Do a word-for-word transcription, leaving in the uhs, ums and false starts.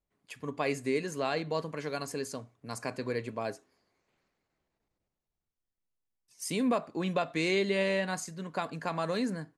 tipo, no país deles lá e botam pra jogar na seleção, nas categorias de base. Sim, o Mbappé, o Mbappé, ele é nascido no Ca- em Camarões, né?